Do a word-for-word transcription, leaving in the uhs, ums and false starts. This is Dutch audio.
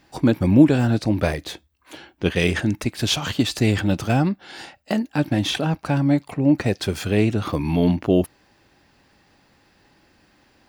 met mijn moeder aan het ontbijt. De regen tikte zachtjes tegen het raam en uit mijn slaapkamer klonk het tevreden gemompel